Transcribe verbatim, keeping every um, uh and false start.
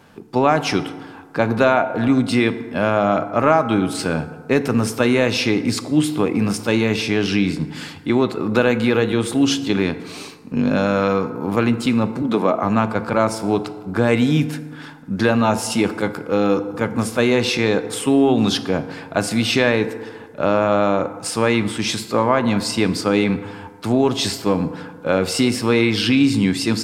плачут, когда люди э, радуются, это настоящее искусство и настоящая жизнь. И вот, дорогие радиослушатели, э, Валентина Пудова, она как раз вот горит для нас всех, как, э, как настоящее солнышко, освещает э, своим существованием, всем своим творчеством, э, всей своей жизнью, всем